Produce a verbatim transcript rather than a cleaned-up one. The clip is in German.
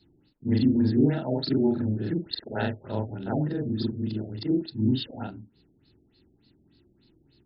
Mit diesem sehr ausgewogenen Bezugsgrad braucht man Lampe diese Priorität nicht an.